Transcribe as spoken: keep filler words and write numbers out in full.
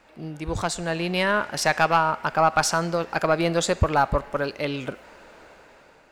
dibujas una línea, se acaba, acaba pasando, acaba viéndose por, la, por, por el, el,